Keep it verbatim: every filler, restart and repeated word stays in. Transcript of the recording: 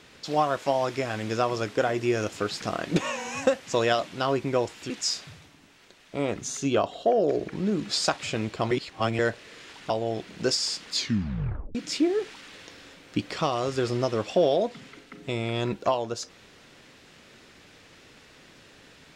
It's waterfall again, because that was a good idea the first time. So yeah, now we can go through it and see a whole new section coming on here. Follow this to it's here, because there's another hole, and all oh, this